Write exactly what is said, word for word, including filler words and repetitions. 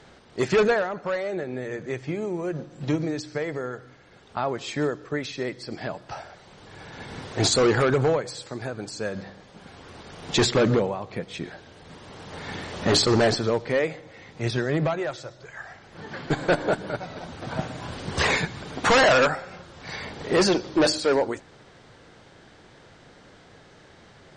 If you're there, I'm praying, and if you would do me this favor, I would sure appreciate some help. And so he heard a voice from heaven said, just let go, I'll catch you. And so the man says, okay, is there anybody else up there? Prayer isn't necessarily what we